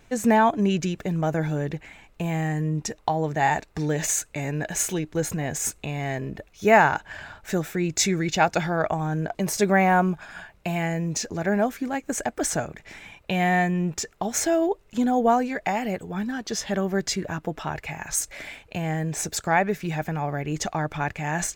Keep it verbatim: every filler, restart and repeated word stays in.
is now knee-deep in motherhood and all of that bliss and sleeplessness. And yeah, feel free to reach out to her on Instagram and let her know if you like this episode. And also, you know, while you're at it, why not just head over to Apple Podcasts and subscribe if you haven't already to our podcast